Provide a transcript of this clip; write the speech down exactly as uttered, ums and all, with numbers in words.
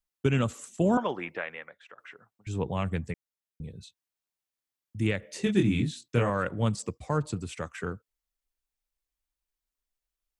But in a formally dynamic structure, which is what Lonergan thinking is, the activities that are at once the parts of the structure